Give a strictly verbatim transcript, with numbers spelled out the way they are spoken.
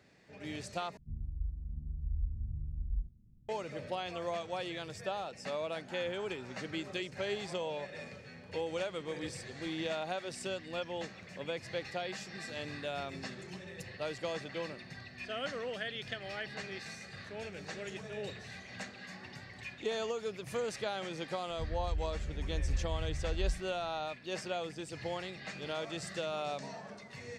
It was tough. If you're playing the right way, you're going to start. So I don't care who it is. It could be D Ps or or whatever. But we we uh, have a certain level of expectations, and um, those guys are doing it. So overall, how do you come away from this tournament? What are your thoughts? Yeah, look, the first game was a kind of whitewash with against the Chinese. So yesterday, uh, yesterday was disappointing. You know, just um,